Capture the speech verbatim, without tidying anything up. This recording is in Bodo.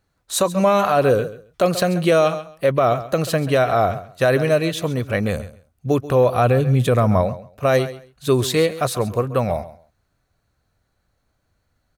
चकमा आरो तंचांग्या एबा तंचांग्याआ जारिमिनारि समनिफ्रायनो बौद्ध आरो मिजोरामआव फ्राय जौसे आश्रमफोर दङ।